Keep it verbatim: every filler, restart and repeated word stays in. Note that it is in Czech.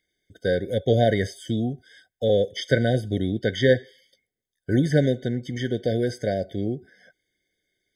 k té, pohár jezdců o čtrnáct bodů, takže Lewis Hamilton tím, že dotahuje ztrátu,